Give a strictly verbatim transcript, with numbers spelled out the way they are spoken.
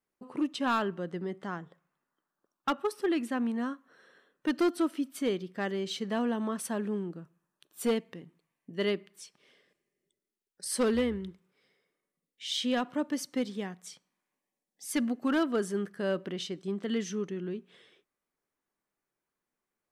o cruce albă de metal. Apostolul examina pe toți ofițerii care ședeau la masa lungă, țepeni, drepți, solemni și aproape speriați. Se bucură văzând că președintele juriului